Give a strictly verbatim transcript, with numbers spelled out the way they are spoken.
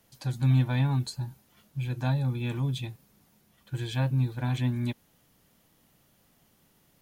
To zdumiewające, że dają je ludzie, którzy żadnych wrażeń nie